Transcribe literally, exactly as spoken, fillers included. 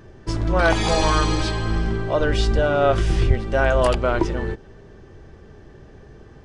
platforms, other stuff. Here's a dialogue box. I don't